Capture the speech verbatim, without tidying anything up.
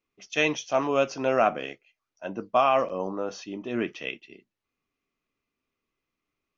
exchanged some words in Arabic, and the bar owner seemed irritated.